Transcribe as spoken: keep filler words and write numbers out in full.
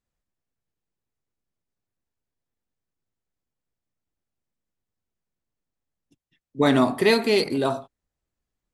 Bueno, creo que los